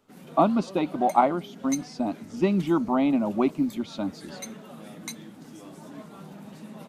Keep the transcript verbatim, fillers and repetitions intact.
Unmistakable Irish Spring scent zings your brain and awakens your senses.